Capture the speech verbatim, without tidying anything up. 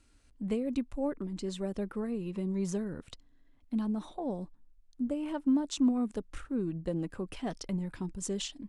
Their deportment is rather grave and reserved, and on the whole they have much more of the prude than the coquette in their composition.